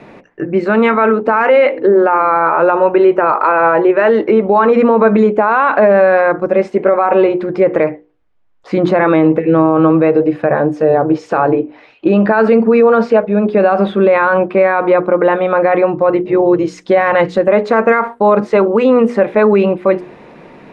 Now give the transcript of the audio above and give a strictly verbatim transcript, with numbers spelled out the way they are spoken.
Bisogna valutare la, la mobilità. A livelli buoni di mobilità, eh, potresti provarli tutti e tre. Sinceramente, no- non vedo differenze abissali. In caso in cui uno sia più inchiodato sulle anche, abbia problemi magari un po' di più di schiena, eccetera, eccetera, forse windsurf e wingfoil